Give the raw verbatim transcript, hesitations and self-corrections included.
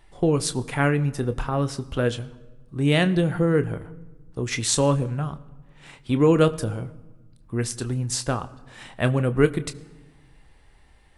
horse will carry me to the palace of pleasure." Leander heard her, though she saw him not. He rode up to her. Gris de Line stopped, and when a brick or two